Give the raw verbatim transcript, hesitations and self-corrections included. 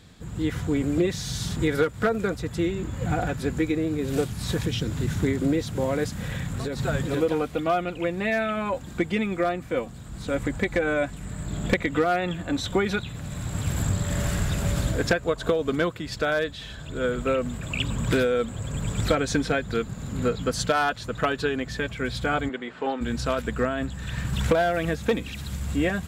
If we miss, if the plant density uh, at the beginning is not sufficient, if we miss more or less the, stage the a little at the moment, we're now beginning grain fill. So if we pick a pick a grain and squeeze it, it's at what's called the milky stage. The the, the photosynthate, the, the the starch, the protein, et cetera, is starting to be formed inside the grain. Flowering has finished here.